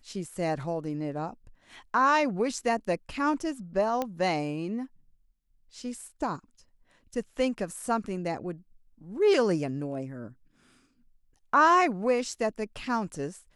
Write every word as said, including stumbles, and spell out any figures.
she said, holding it up. "I wish that the Countess Belvane—" She stopped to think of something that would really annoy her. "I wish that the Countess